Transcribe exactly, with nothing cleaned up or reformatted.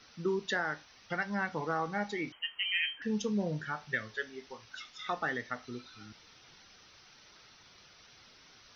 ดูจากพนักงานของเราน่าจะอีกครึ่งชั่วโมงครับเดี๋ยวจะมีคนเข้าไปเลยครับคุณลูกค้า